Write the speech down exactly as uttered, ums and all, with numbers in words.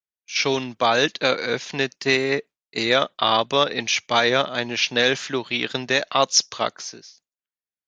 Schon bald eröffnete er aber in Speyer eine schnell florierende Arztpraxis.